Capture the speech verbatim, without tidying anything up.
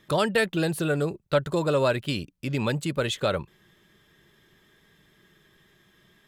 Contact లెన్సులను తట్టుకోగల వారికి ఇది మంచి పరిష్కారం.